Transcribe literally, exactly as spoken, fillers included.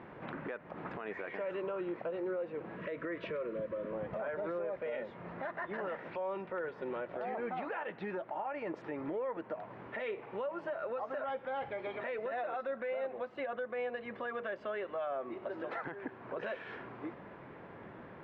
You got twenty seconds. So I didn't know you. I didn't realize you. Hey, great show tonight, by the way. Oh, I'm really a fan. You were a fun person, my friend. Dude, you got to do the audience thing more with the. Hey, what was that? What's I'll be the, right back. I gotta get hey, what's the other band? What's the other band that you play with? I saw you. Um, what's that?